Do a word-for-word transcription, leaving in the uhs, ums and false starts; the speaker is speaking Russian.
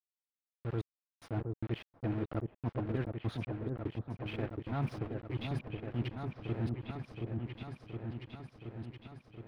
финансовые,